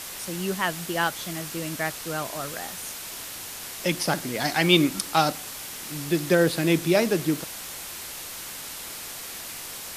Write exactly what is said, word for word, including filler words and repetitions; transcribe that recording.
So you have the option of doing GraphQL or REST. Exactly. I, I mean, uh, th there's an A P I that you can